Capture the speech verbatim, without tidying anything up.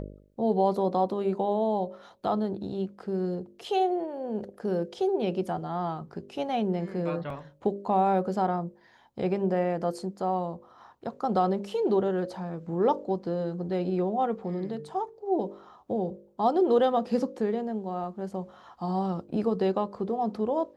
어, 맞아. 나도 이거, 나는 이 그 퀸, 그 퀸 얘기잖아. 그 퀸에 있는 음, 그 맞아. 보컬 그 사람 얘긴데, 나 진짜 약간 나는 퀸 노래를 잘 몰랐거든. 근데 이 영화를 보는데 음, 자꾸, 어, 아는 노래만 계속 들리는 거야. 그래서, 아, 이거 내가 그동안 들어왔던